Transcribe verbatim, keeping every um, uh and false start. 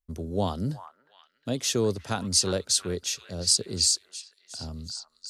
Number one, make sure the pattern select switch uh, is um,